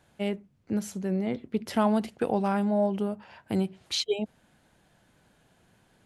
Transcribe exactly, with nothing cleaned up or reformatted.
Eee, nasıl denir? Bir travmatik bir olay mı oldu? Hani bir şey